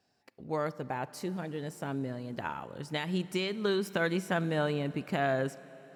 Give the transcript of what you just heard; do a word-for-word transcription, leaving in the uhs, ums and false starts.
worth about two hundred and some million dollars. Now, he did lose thirty some million because